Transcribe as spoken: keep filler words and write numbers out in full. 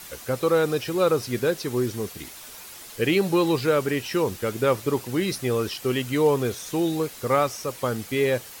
которая начала разъедать его изнутри. Рим был уже обречен, когда вдруг выяснилось, что легионы Суллы, Краса, Помпея